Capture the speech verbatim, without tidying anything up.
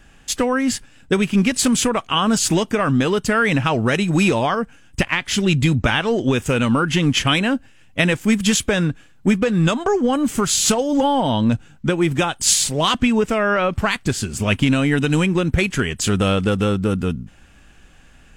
stories, that we can get some sort of honest look at our military and how ready we are to actually do battle with an emerging China. And if we've just been we've been number one for so long that we've got sloppy with our uh, practices, like, you know, you're the New England Patriots or the the the the, the